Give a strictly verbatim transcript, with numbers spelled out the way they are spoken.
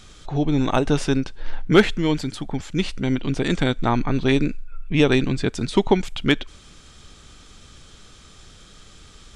gehobenen Alters sind, möchten wir uns in Zukunft nicht mehr mit unseren Internetnamen anreden. Wir reden uns jetzt in Zukunft mit